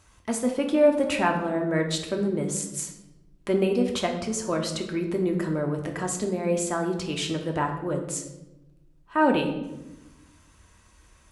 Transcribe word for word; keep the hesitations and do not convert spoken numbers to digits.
As the figure of the traveler emerged from the mists, the native checked his horse to greet the newcomer with the customary salutation of the backwoods. "Howdy."